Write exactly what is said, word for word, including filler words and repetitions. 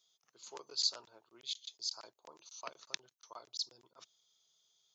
Before the sun had reached his high point, five hundred tribesmen appeared.